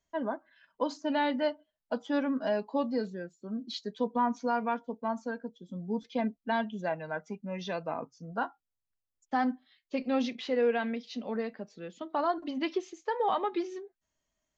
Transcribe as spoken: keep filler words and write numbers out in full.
var. O sitelerde atıyorum e, kod yazıyorsun, işte toplantılar var, toplantılara katıyorsun, bootcamp'ler düzenliyorlar teknoloji adı altında. Sen teknolojik bir şeyler öğrenmek için oraya katılıyorsun falan. Bizdeki sistem o ama bizim